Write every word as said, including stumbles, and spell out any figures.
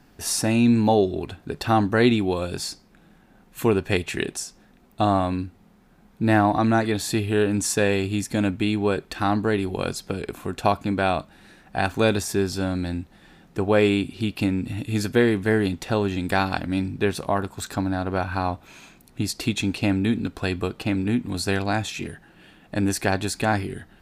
the same mold that Tom Brady was for the Patriots. Um, now, I'm not going to sit here and say he's going to be what Tom Brady was, but if we're talking about athleticism and the way he can, he's a very, very intelligent guy. I mean, there's articles coming out about how he's teaching Cam Newton the playbook. Cam Newton was there last year, and this guy just got here.